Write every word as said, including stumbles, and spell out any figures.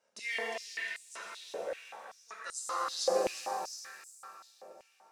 Dear, what the